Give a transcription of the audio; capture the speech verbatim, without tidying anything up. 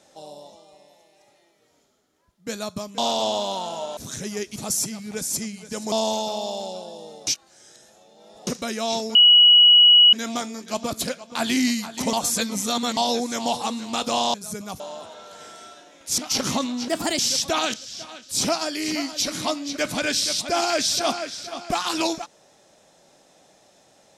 به لبم خیه کسی رسیده که بیان منقبت علی کاسل زمان محمد چه خنده فرشتش چه علی چه خنده فرشتش به علو